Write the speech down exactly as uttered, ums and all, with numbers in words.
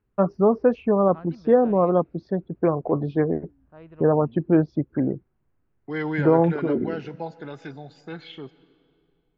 Ah, sinon, c'est chiant, la On dit poussière. Non, avec Messaïd. la poussière, tu peux encore digérer Ça et la hydrofobe. voiture peut circuler. Oui, oui, avec Donc, le, le- ouais, euh, je pense que la saison sèche,